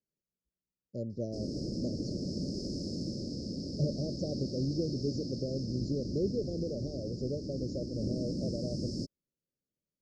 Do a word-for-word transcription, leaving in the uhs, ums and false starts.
And, uh, next. Oh, off topic, are you going to visit the Bronze Museum? Maybe if I'm in Ohio, which I don't find myself in Ohio all that often.